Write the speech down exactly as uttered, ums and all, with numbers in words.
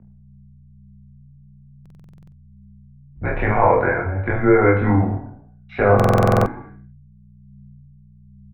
那挺好的呀，那这个就像